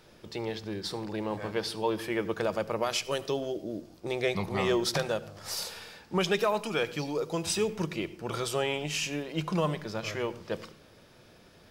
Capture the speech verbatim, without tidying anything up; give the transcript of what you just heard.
Tinhas de sumo de limão é. para ver se o óleo de fígado de bacalhau vai para baixo, ou então o, o, ninguém não comia não. o stand-up. Mas naquela altura aquilo aconteceu, porquê? Por razões económicas, acho é. eu. Até porque